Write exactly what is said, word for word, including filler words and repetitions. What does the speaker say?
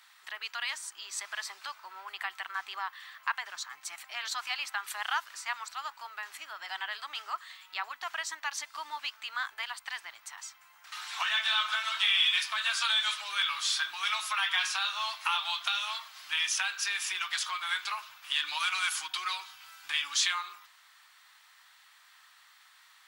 Tres Vítores y se presentó como única alternativa a Pedro Sánchez. El socialista en Ferraz se ha mostrado convencido de ganar el domingo y ha vuelto a presentarse como víctima de las tres derechas. Hoy ha quedado claro que en España solo hay dos modelos. El modelo fracasado, agotado de Sánchez y lo que esconde dentro, y el modelo de futuro, de ilusión,